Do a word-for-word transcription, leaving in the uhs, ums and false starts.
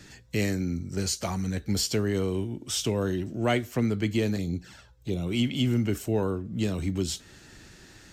in this Dominic Mysterio story right from the beginning, you know, e- even before, you know, he was